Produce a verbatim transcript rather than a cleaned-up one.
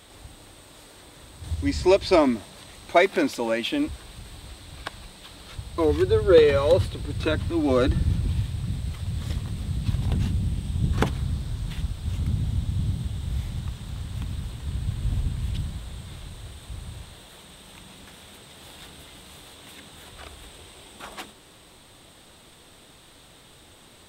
We slipped some pipe insulation over the rails to protect the wood.